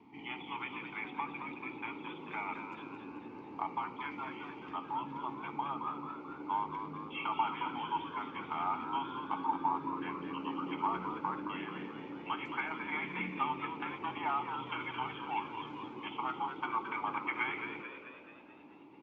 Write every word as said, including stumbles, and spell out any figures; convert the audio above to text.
quinhentos e noventa e três, quase mil e seiscentos caras. A partir daí, na próxima semana, nós chamaremos os candidatos aprovados dentro do número de vagas para que eles manifestem a intenção de serem nomeados servidores públicos. Isso vai acontecer na semana que vem.